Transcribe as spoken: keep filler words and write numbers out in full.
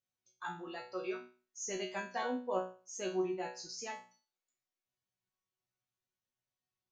ambulatorio se decantaron por Seguridad Social.